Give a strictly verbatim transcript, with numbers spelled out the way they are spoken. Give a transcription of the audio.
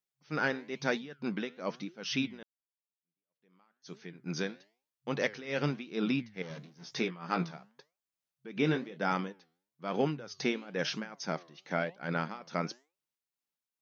einen detaillierten Blick auf die verschiedenen die auf dem Markt zu finden sind und erklären, wie Elite Hair dieses Thema handhabt. Beginnen wir damit, warum das Thema der Schmerzhaftigkeit einer Haartransplantation